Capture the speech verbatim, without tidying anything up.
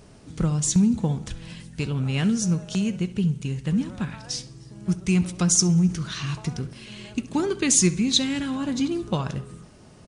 próximo encontro, pelo menos no que depender da minha parte. O tempo passou muito rápido e quando percebi já era hora de ir embora.